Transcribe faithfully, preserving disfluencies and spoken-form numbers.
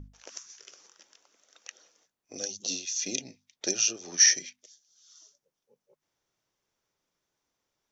найди фильм ты живущий